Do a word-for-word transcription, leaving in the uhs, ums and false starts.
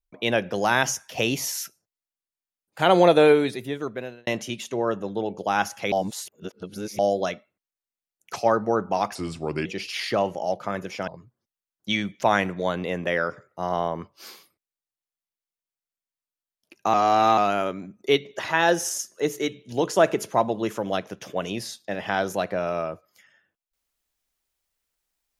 in a glass case. Kind of one of those, if you've ever been in an antique store, the little glass case, this all like cardboard boxes where they just shove all kinds of shine. You find one in there. Um, um, it has, it's, it looks like it's probably from like the twenties, and it has like a,